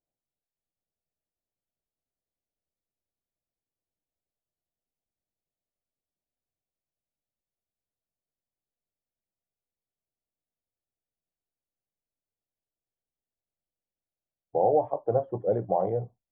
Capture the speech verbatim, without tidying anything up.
ما هو حط نفسه في قالب معين،